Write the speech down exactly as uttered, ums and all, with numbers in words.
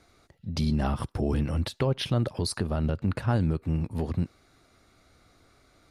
Die nach Polen und Deutschland ausgewanderten Kahlmücken wurden